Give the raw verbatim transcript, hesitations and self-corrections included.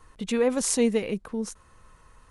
Did you ever see their equals?